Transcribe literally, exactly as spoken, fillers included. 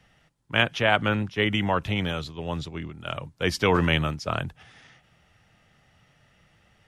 Matt Chapman, J D Martinez are the ones that we would know. They still remain unsigned.